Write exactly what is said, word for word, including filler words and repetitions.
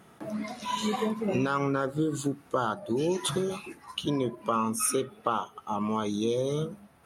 N'en avez-vous pas d'autres qui ne pensaient pas à moi hier?